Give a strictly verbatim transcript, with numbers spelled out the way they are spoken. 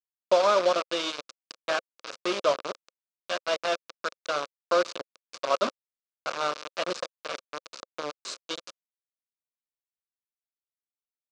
bar, one of the cats to feed on them, and they have different um, proteins inside them. Um, and this